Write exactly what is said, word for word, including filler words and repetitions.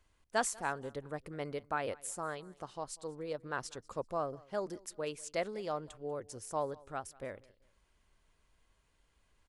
Thus founded and recommended by its sign, the hostelry of Master Cropole held its way steadily on towards a solid prosperity.